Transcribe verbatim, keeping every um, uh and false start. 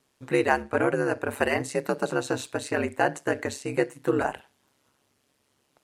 S'ompliran per ordre de preferència totes les especialitats de què siga titular.